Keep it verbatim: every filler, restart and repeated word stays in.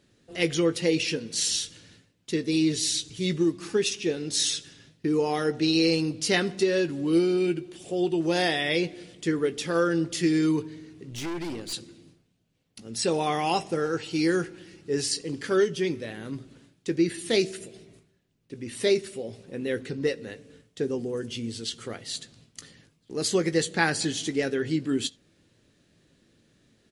exhortations to these Hebrew Christians who are being tempted, wooed, pulled away to return to Judaism. And so our author here is encouraging them to be faithful, to be faithful in their commitment to the Lord Jesus Christ. Let's look at this passage together, Hebrews